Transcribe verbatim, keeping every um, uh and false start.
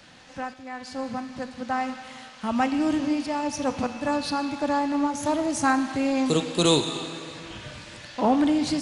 प्रत्यार शोभन प्रदाय हमलियूर बीजा सुरभद्रा शांति कराय नमः सर्व शांति कुरु कुरु ओम ऋषि